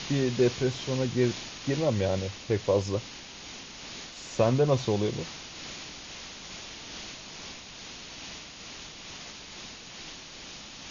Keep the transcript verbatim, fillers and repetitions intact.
bir depresyona gir, girmem yani pek fazla. Sende nasıl oluyor bu?